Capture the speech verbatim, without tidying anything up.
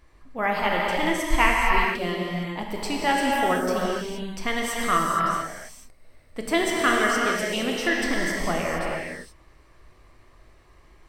where I had a tennis-packed weekend at the two thousand fourteen Tennis Congress. The Tennis Congress gives amateur tennis players